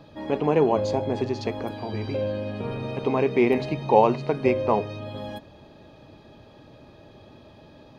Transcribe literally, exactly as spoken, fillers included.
मैं तुम्हारे WhatsApp messages check करता हूँ बेबी, मैं तुम्हारे पेरेंट्स की कॉल्स तक देखता हूँ।